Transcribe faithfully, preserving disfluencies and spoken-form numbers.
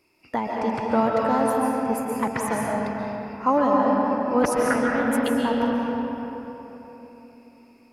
that did broadcast this episode. However, most remains in other